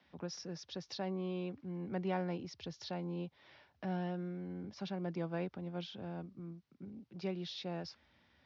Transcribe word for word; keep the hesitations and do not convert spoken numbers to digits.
w ogóle z, z przestrzeni medialnej i z przestrzeni um, social mediowej, ponieważ um, dzielisz się